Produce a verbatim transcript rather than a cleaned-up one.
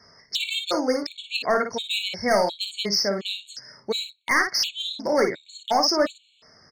The link to the article on the Hill is shown, where actual lawyer also